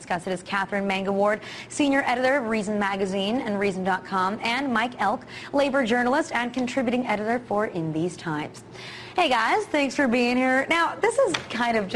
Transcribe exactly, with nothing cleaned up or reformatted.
Discuss it is Catherine Manga-Ward, senior editor of Reason Magazine and Reason dot com, and Mike Elk, labor journalist and contributing editor for In These Times. Hey guys, thanks for being here. Now, this is kind of just